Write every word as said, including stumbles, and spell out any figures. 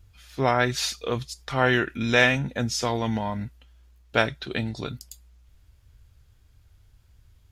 Flights of Tyr, Lang and Solomon back to England.